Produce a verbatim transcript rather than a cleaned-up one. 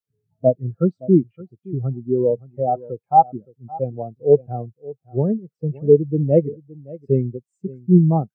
But in her speech, the two hundred year old Teatro Tapia in San Juan's Old Town weren't accentuated the negative, saying that sixteen months